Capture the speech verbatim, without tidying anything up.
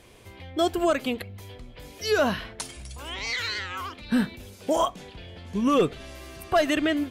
Not working. Oh, look, Spider-Man